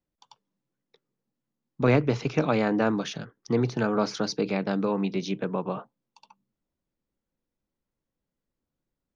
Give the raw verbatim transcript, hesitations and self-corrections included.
باید به فکر آینده‌ام باشم. نمیتونم راست راست بگردم به امید جیب بابا.